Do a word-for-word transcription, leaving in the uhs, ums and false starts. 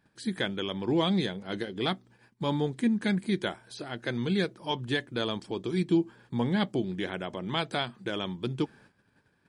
Saksikan dalam ruang yang agak gelap, memungkinkan kita seakan melihat objek dalam foto itu mengapung di hadapan mata dalam bentuk